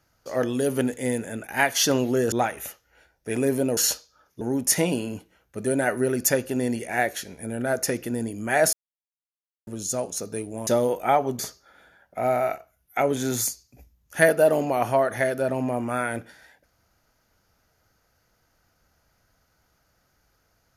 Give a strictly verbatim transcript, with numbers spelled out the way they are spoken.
are living in an actionless life. They live in a routine, but they're not really taking any action, and they're not taking any massive results that they want. So I was, uh, I was just had that on my heart, had that on my mind.